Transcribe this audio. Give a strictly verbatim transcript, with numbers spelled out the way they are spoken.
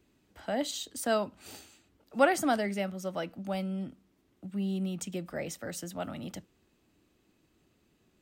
push. So what are some other examples of like when we need to give grace versus when we need to